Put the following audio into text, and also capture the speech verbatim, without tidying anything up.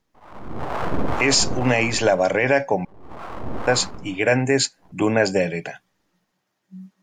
Es una isla barrera con varias altas y grandes dunas de arena.